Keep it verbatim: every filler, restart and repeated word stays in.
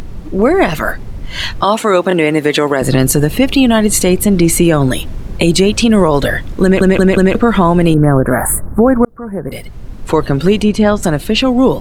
wherever. Offer open to individual residents of the fifty United States and D C only. Age eighteen or older. Limit, limit, limit, limit per home and email address. Void where prohibited. For complete details and official rules,